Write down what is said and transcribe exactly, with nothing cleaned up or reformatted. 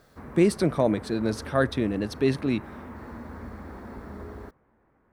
based on comics and it's a cartoon, and it's basically